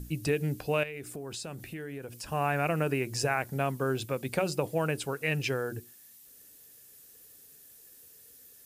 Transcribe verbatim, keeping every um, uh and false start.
he didn't play for some period of time. I don't know the exact numbers, but because the Hornets were injured,